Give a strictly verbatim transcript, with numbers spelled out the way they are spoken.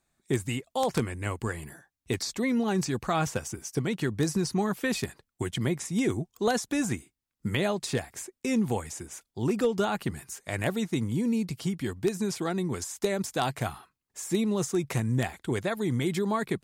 is the ultimate no-brainer. It streamlines your processes to make your business more efficient, which makes you less busy. Mail checks, invoices, legal documents, and everything you need to keep your business running with Stamps dot com. Seamlessly connect with every major market